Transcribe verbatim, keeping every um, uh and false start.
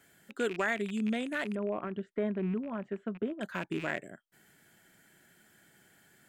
a good writer, you may not know or understand the nuances of being a copywriter.